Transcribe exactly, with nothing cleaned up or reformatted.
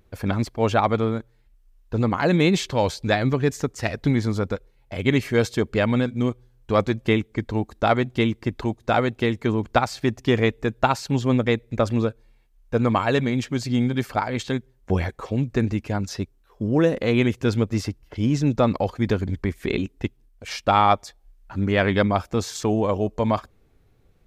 der Finanzbranche arbeitet, der normale Mensch draußen, der einfach jetzt der Zeitung ist und sagt, eigentlich hörst du ja permanent nur, dort wird Geld gedruckt, da wird Geld gedruckt, da wird Geld gedruckt, das wird gerettet, das muss man retten, das muss er. Der normale Mensch muss sich irgendwie die Frage stellen, woher kommt denn die ganze Kohle eigentlich, dass man diese Krisen dann auch wieder bewältigt? Der Staat, Amerika macht das so, Europa macht.